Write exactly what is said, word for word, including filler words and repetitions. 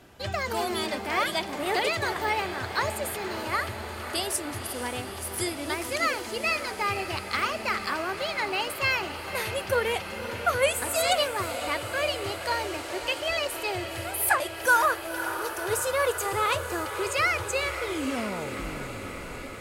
コーミーの香りが漂ってきた。どれもこれもおすすめよ。天使に誘われスツールにまずは避難のタレであえたアワビの冷菜。何これ、おいしい。お汁はたっぷり煮込んだフカヒレスープ。最高。もっとおいしい料理ちょうだい。特上チューミーよ。